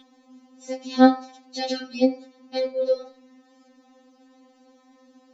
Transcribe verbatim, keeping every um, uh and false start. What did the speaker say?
Sekian, Jajangmyeon, El Budo.